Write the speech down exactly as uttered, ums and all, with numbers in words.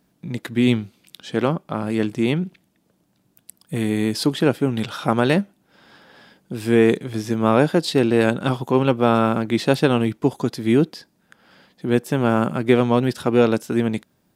הנקביים שלו, הילדיים, סוג של אפילו נלחם עליהם, ו- וזה מערכת של, אנחנו קוראים לה בגישה שלנו היפוך קוטביות, שבעצם הגבר מאוד מתחבר לצדדים הנקביים,